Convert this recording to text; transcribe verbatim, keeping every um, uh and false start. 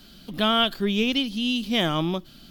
God created he him